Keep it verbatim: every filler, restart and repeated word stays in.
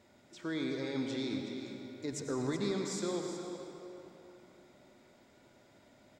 three A M G. It's iridium silver.